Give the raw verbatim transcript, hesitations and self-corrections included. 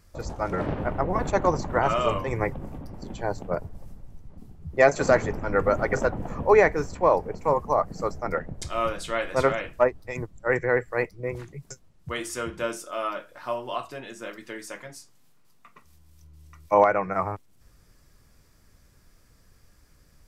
just thunder. I, I want to check all this grass because oh. I'm thinking like it's a chest, but yeah, it's just actually thunder. But I guess that. Oh yeah, because it's twelve. It's twelve o'clock, so it's thunder. Oh, that's right. That's thunder, right. Lightning, very very frightening. Wait, so does uh how often is it? Every thirty seconds? Oh, I don't know.